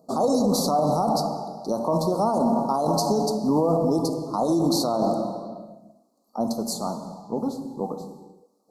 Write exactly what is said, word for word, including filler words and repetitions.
Heiligenschein hat, der kommt hier rein. Eintritt nur mit Heiligenschein. Eintrittsschein. Logisch? Logisch.